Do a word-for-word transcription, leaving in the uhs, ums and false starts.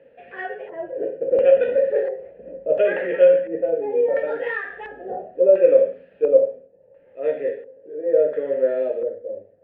चलो चलो चलो आगे